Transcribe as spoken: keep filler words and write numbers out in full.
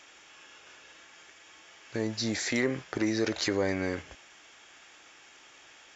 найди фильм призраки войны